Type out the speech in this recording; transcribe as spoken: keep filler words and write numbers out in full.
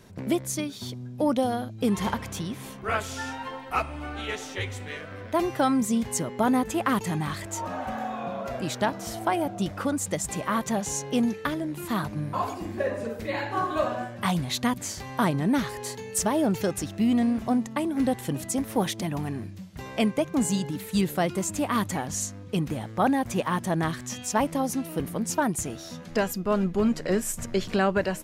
Witzig oder interaktiv? Brush up, ihr Shakespeare. Dann kommen Sie zur Bonner Theaternacht. Die Stadt feiert die Kunst des Theaters in allen Farben. Auf die Plätze, fertig, los! Eine Stadt, eine Nacht, zweiundvierzig Bühnen und hundertfünfzehn Vorstellungen. Entdecken Sie die Vielfalt des Theaters in der Bonner Theaternacht zweitausendfünfundzwanzig. Dass Bonn bunt ist, ich glaube, das